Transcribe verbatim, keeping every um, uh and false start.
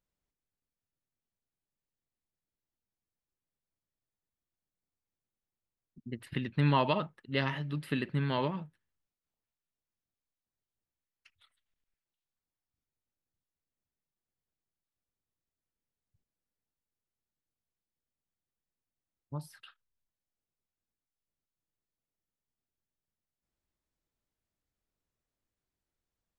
بت- في الاتنين مع بعض، ليها حدود في الاتنين مع بعض. مصر.